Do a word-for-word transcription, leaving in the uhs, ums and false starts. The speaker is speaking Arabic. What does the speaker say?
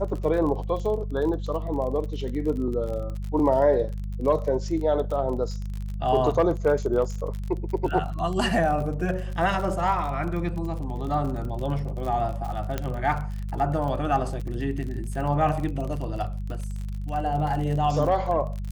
خدت الطريق المختصر لان بصراحه ما قدرتش اجيب الفول معايا اللي هو التنسيق يعني بتاع هندسه. اه كنت طالب فاشل يا اسطى. لا والله يا كنت انا انا صراحه عندي وجهه نظر في الموضوع ده، ان الموضوع مش معتمد على على فشل ونجاح على قد ما معتمد على سيكولوجيه الانسان، هو بيعرف يجيب درجات ولا لا بس، ولا بقى ليه دعوه. بصراحه